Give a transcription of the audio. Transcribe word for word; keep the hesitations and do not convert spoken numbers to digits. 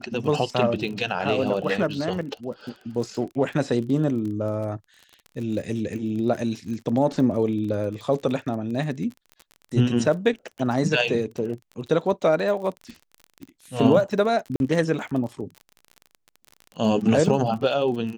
كده بص بنحط هقول البتنجان عليها هقول لك ولا ايه واحنا بنعمل بالظبط؟ و- بص واحنا سايبين ال ال ال ال ال- الطماطم او ال- الخلطه اللي احنا عملناها دي ت- امم. تتسبك. انا عايزك ت... ايوه. ت... قلت لك وطي عليها وغطي. في اه. الوقت ده بقى بنجهز اللحمه المفرومه. اه حلو. بنفرمها بقى وبن